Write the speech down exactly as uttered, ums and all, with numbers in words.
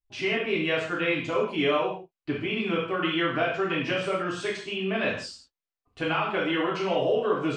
champion yesterday in Tokyo, defeating the thirty-year veteran in just under sixteen minutes. Tanaka, the original holder of this